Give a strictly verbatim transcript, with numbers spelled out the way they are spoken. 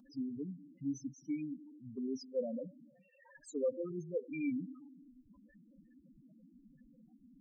choosing three hundred sixty days per annum. So whatever is the yield